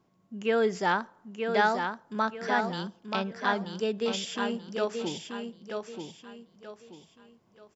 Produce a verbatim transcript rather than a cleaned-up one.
gyoza, dal makhani, and agedashi dofu.